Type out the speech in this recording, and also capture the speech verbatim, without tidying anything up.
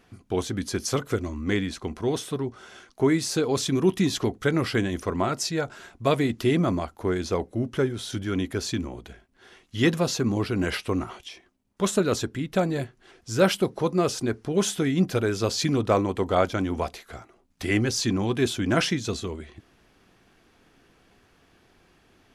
posebice crkvenom medijskom prostoru, koji se, osim rutinskog prenošenja informacija, bave i temama koje zaokupljaju sudionika sinode. Jedva se može nešto naći. Postavlja se pitanje zašto kod nas ne postoji interes za sinodalno događanje u Vatikanu. Teme sinode su i naši izazovi.